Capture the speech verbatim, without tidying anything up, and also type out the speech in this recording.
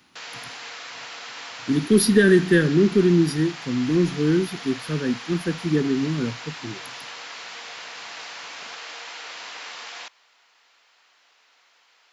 Ils considèrent les terres non colonisées comme dangereuses et travaillent infatigablement à leur propre mort.